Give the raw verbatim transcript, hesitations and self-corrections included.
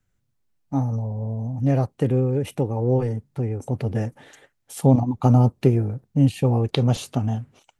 あの、狙ってる人が多いということで、そうなのかなっていう印象は受けましたね。